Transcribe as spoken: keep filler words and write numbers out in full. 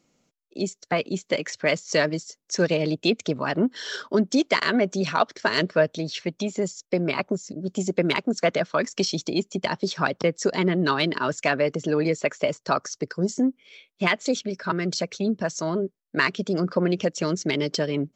ist bei Easter Express Service zur Realität geworden. Und die Dame, die hauptverantwortlich für dieses bemerkens- diese bemerkenswerte Erfolgsgeschichte ist, die darf ich heute zu einer neuen Ausgabe des Lolio Success Talks begrüßen. Herzlich willkommen, Jacqueline Passon, Marketing- und Kommunikationsmanagerin